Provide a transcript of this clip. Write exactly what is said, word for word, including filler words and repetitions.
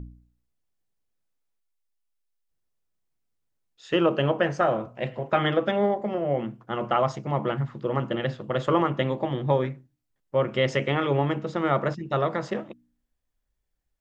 Sí, lo tengo pensado. Es, co- también lo tengo como anotado así como a planes futuro mantener eso. Por eso lo mantengo como un hobby. Porque sé que en algún momento se me va a presentar la ocasión.